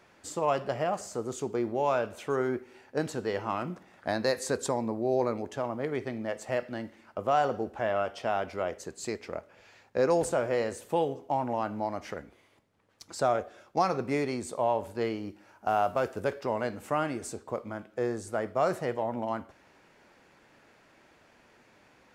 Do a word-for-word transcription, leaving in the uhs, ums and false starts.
inside the house, so this will be wired through into their home, and that sits on the wall and will tell them everything that's happening, available power, charge rates, et cetera. It also has full online monitoring. So one of the beauties of the uh, both the Victron and the Fronius equipment is they both have online